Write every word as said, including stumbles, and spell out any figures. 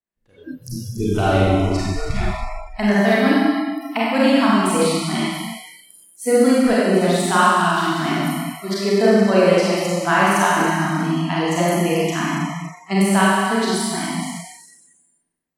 the value into account. And the third one, equity compensation plans. Simply put, these are stock option plans, which give the employee the chance to buy stock in the company at a designated time, and stock purchase plans